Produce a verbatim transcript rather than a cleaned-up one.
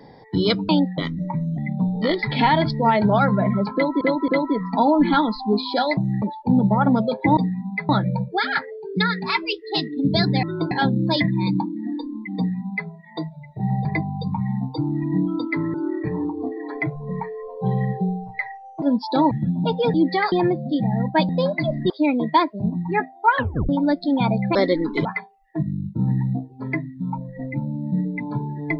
Yep. This caddisfly larva has built, built, built its own house with shells from the bottom of the pond. Wow! Not every kid can build their own playpen. Stone. If you, you don't see a mosquito, but think you see hear any buzzing, you're probably looking at a crazy fly.